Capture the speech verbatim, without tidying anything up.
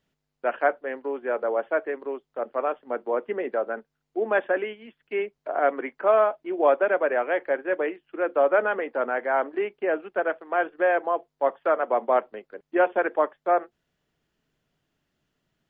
در ختم امروز یا در وسط امروز کنفرانس مطبوعاتی میدادن. او مسئله است که امریکا این وعده را برای آقای کرزی به این صورت داده نمیتونه. اگر حمله که از اون طرف مرز به ما پاکستان بمبارد میکنیم یا سر پاکستان